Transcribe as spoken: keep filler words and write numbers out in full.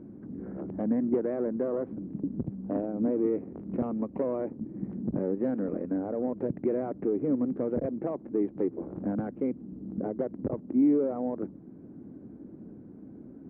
and then get Alan Dulles and uh, maybe John McCloy uh, generally. Now, I don't want that to get out to a human because I haven't talked to these people, and I can't. I got to talk to you. I want to